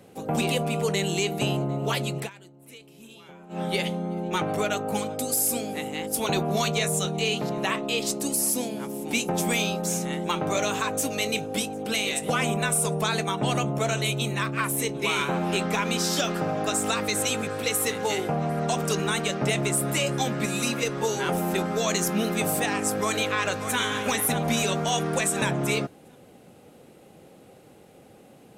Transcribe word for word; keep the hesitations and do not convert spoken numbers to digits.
Wicked people then living. Why you gotta take heed? Yeah, my brother gone too soon. Uh-huh. twenty-one years of age, that age too soon. Big dreams. Uh-huh. My brother had too many big plans. Yeah. Why he not surviving? My other brother then in that accident. Wow. It got me shocked, cause life is irreplaceable. Uh-huh. Up to now your death is still unbelievable. Uh-huh. The world is moving fast, running out of time. Once it be a up, question I did.